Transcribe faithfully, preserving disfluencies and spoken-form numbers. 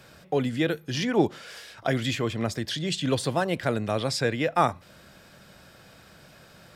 Olivier Giroud. A już dziś o osiemnastej trzydzieści losowanie kalendarza Serie A.